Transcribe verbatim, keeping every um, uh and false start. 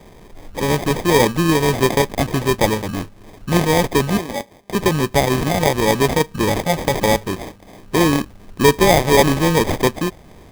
On réfléchit à la douloureuse défaite qui faisait à leur deux. Mais je reste libre, tout comme les Parisiens lors de la défaite de la France face à la peste. Et oui, l'auteur a réalisé notre statut